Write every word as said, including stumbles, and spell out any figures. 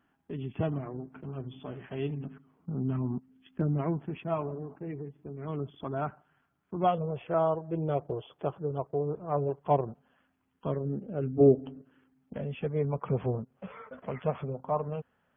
اجتمعوا كما في الصحيحين أنهم اجتمعوا تشاوروا كيف يجتمعون الصلاة، فبعضهم أشار بالناقوس، اتخذوا ناقوس أو القرن، قرن البوق يعني شبيه الميكروفون، قال تأخذوا قرن